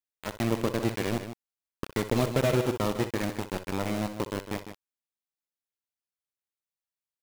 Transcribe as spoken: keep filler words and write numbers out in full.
haciendo cosas diferentes. Porque ¿cómo esperar resultados diferentes de hacer las mismas cosas?